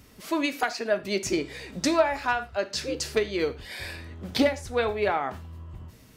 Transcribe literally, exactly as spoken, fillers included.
Funmi Fashion and Beauty, do I have a treat for you? Guess where we are?